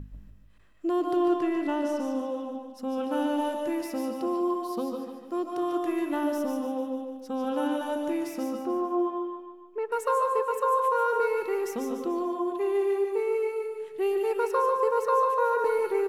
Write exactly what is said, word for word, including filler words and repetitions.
No do de la sol, sol la ti so do so, no do de la sol, sol la ti so do, mi fa sol mi fa sol fa mi re so do re mi, re mi fa sol mi fa sol fa mi re